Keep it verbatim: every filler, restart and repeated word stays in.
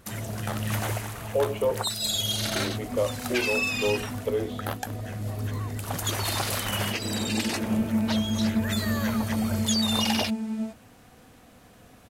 ocho significa uno, dos, tres.